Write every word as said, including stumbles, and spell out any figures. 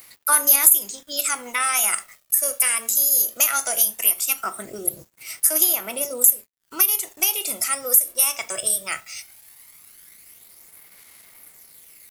ตอนนี้สิ่งที่พี่ทำได้อ่ะคือการที่ไม่เอาตัวเองเปรียบเทียบกับคนอื่นคือพี่ยังไม่ได้รู้สึกไม่ได้ไม่ได้ถึงขั้นรู้สึกแย่กับตัวเองอ่ะ